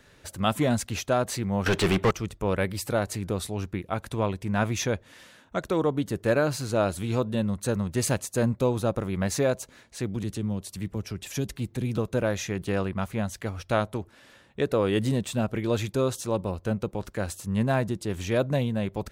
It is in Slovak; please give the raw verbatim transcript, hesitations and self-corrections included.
Mafiánsky štát si môžete vypočuť po registrácii do služby Aktuality navyše. Ak to urobíte teraz za zvýhodnenú cenu desať centov za prvý mesiac, si budete môcť vypočuť všetky tri doterajšie diely Mafiánskeho štátu. Je to jedinečná príležitosť, lebo tento podcast nenájdete v žiadnej inej podcastovej